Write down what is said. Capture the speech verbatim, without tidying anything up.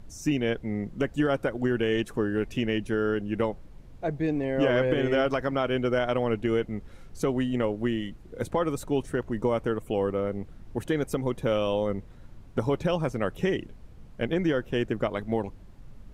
seen it, and like you're at that weird age where you're a teenager and you don't. I've been there. Yeah, already. I've been there. Like I'm not into that. I don't want to do it. And so we, you know, we as part of the school trip, we go out there to Florida, and we're staying at some hotel, and the hotel has an arcade, and in the arcade they've got like Mortal